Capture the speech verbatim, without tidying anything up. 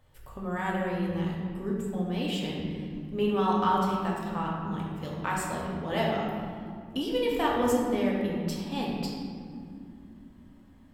camaraderie and that group formation. Meanwhile, I'll take that to heart and like feel isolated, whatever. Even if that wasn't their intent,